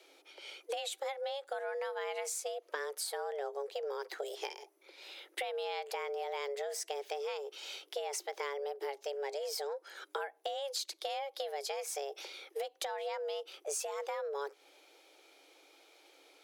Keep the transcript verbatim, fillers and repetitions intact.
देश भर में कोरोना वायरस से पाँच सौ लोगों की मौत हुई है। प्रीमियर डैनियल एंड्रूज कहते हैं कि अस्पताल में भर्ती मरीजों और एज्ड केयर की वजह से विक्टोरिया में ज्यादा मौत